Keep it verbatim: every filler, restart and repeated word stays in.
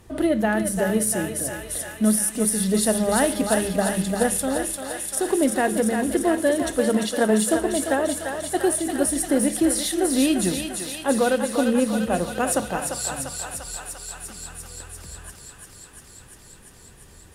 Propriedades da receita. Não se esqueça de deixar um like para ajudar na divulgação. Seu comentário também é muito importante, pois somente através do seu comentário é que eu sei que você esteja aqui assistindo o vídeo. Agora vem comigo para o passo a passo.